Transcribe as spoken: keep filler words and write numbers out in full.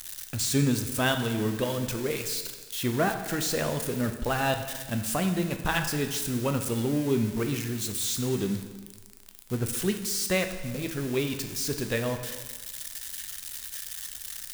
As soon as the family were gone to rest, she wrapped herself in her plaid, and finding a passage through one of the low embrasures of Snowdon, with a fleet step made her way to the citadel.